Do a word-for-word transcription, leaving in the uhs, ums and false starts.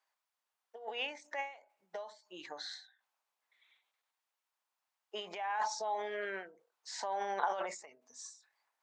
tuviste dos hijos y ya son, son adolescentes.